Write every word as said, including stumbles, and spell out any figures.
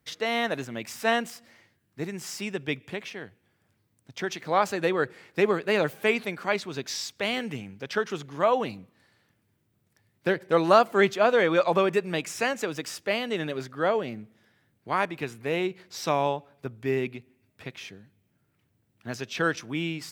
understand, that doesn't make sense. They didn't see the big picture. The church at Colossae, they were, they were, they, their faith in Christ was expanding. The church was growing. Their, their love for each other, although it didn't make sense, it was expanding and it was growing. Why? Because they saw the big picture. And as a church, we